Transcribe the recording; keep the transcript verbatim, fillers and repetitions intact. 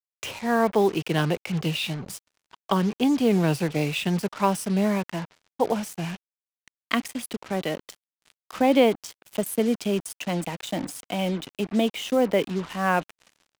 terrible economic conditions on Indian reservations across America. What was that? Access to credit. Credit facilitates transactions, and it makes sure that you have